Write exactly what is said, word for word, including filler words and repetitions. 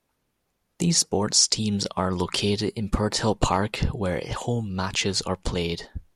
These sports teams are located in Pearl Hill Park where home matches are played.